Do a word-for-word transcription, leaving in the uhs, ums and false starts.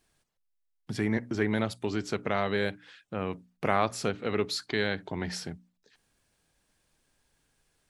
zejména z pozice právě práce v Evropské komisi.